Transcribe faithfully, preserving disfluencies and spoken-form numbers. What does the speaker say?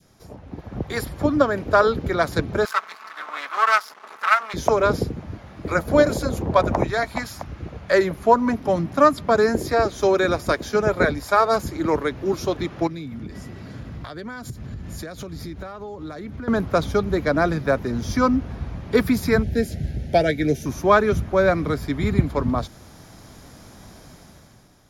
Es fundamental que las empresas distribuidoras y transmisoras refuercen sus patrullajes e informen con transparencia sobre las acciones realizadas y los recursos disponibles. Además, se ha solicitado la implementación de canales de atención eficientes para que los usuarios puedan recibir información.